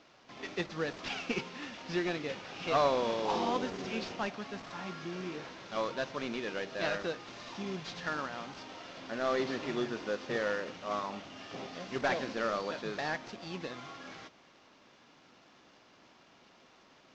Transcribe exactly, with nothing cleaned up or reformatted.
it's risky. Because you're going to get hit. Oh. Oh, the stage spike with the side B. Oh, that's what he needed right there. Yeah, that's a huge turnaround. I know, even if he loses this here, um, you're back so, to zero, which is... Back to even.